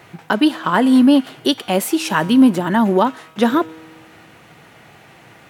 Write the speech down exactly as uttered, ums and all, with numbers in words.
अभी हाल ही में एक ऐसी शादी में जाना हुआ जहाँ